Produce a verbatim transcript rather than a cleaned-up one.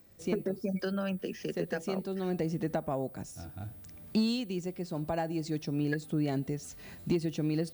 setecientos noventa y siete, setecientos noventa y siete tapabocas. Ajá. Y dice que son para dieciocho mil estudiantes, dieciocho mil estudiantes.